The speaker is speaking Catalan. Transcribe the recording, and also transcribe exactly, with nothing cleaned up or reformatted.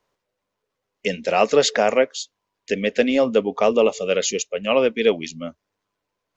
Entre altres càrrecs, també tenia el de vocal de la Federació Espanyola de Piragüisme.